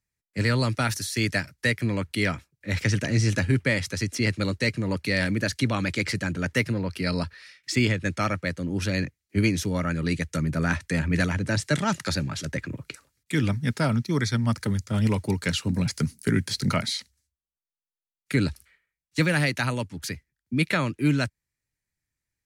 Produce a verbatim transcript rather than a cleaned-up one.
Eli ollaan päästy siitä teknologia, ehkä siltä ensiltä hypeestä, sitten siihen, että meillä on teknologia ja mitäs kivaa me keksitään tällä teknologialla, siihen, että ne tarpeet on usein hyvin suoraan jo liiketoimintalähteä, mitä lähdetään sitten ratkaisemaan sillä teknologialla. Kyllä, ja tämä on nyt juuri sen matka, mitä on ilo kulkea suomalaisten yritysten kanssa. Kyllä. Ja vielä hei tähän lopuksi. Mikä on yllät